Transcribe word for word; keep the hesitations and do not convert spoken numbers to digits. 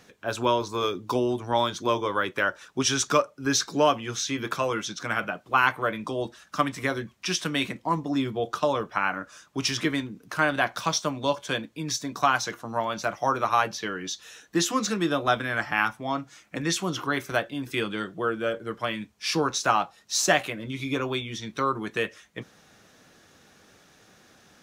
as well as the gold Rawlings logo right there, which is this glove. You'll see the colors. It's going to have that black, red, and gold coming together just to make an unbelievable color pattern, which is giving kind of that custom look to an instant classic from Rawlings, that Heart of the Hide series. This one's going to be the eleven and a half one, and this one's great for that infielder where they're playing shortstop, second, and you can get away using third with it.